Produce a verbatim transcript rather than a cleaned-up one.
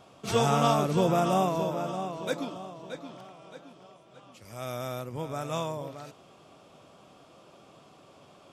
چرب و بلا بگو چرب و بلا